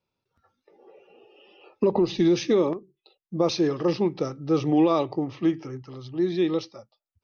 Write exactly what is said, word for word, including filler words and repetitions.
La Constitució va ser el resultat d'esmolar el conflicte entre l'Església i l'Estat.